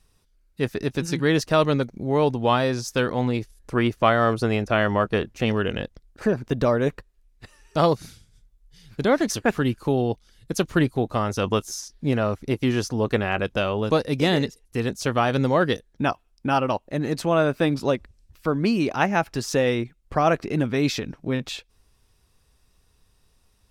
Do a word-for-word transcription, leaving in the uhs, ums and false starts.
If if it's mm-hmm. the greatest caliber in the world, why is there only three firearms in the entire market chambered in it? The Dardic. Oh, the Dardics are pretty cool. It's a pretty cool concept. Let's, you know, if, if you're just looking at it, though. But again, it, it didn't survive in the market. No, not at all. And it's one of the things, like, for me, I have to say product innovation, which